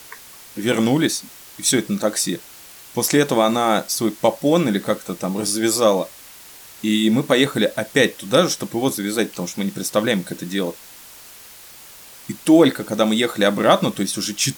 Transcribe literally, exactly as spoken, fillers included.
вернулись, и все это на такси. После этого она свой попон или как-то там развязала. И мы поехали опять туда же, чтобы его завязать, потому что мы не представляем, как это делать. И только когда мы ехали обратно, то есть уже